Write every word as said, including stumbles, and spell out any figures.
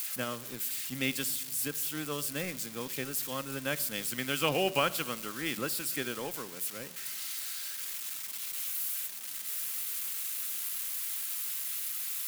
Now, if you may just zip through those names and go, okay, let's go on to the next names. I mean, there's a whole bunch of them to read. Let's just get it over with, right?